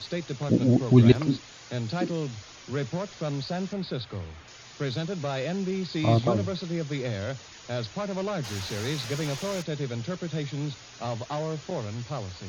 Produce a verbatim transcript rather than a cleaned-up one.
State Department programs entitled Report from San Francisco, presented by N B C's uh, University of the Air as part of a larger series giving authoritative interpretations of our foreign policy.